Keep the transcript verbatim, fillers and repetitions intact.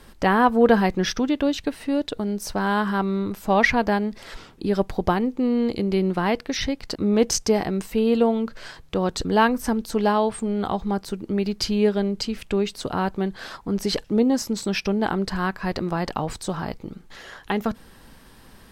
Da wurde halt eine Studie durchgeführt und zwar haben Forscher dann ihre Probanden in den Wald geschickt mit der Empfehlung, dort langsam zu laufen, auch mal zu meditieren, tief durchzuatmen und sich mindestens eine Stunde am Tag halt im Wald aufzuhalten. Einfach